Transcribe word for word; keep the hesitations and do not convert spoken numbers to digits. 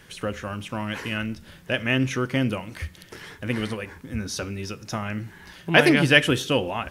Stretch Armstrong at the end. That man sure can dunk. I think it was like in the seventies at the time. Oh I think God. he's actually still alive.